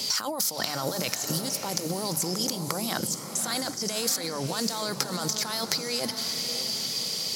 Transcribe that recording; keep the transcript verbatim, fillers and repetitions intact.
Powerful analytics used by the world's leading brands. Sign up today for your one dollar per month trial period